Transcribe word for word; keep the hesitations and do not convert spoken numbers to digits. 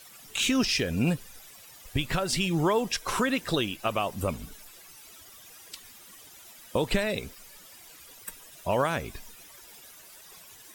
because he wrote critically about them. Okay. All right.